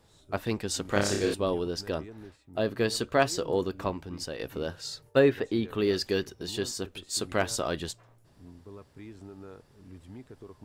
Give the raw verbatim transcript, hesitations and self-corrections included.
I think a suppressor goes well with this gun. Either go suppressor or the compensator for this. Both are equally as good, it's just suppressor I just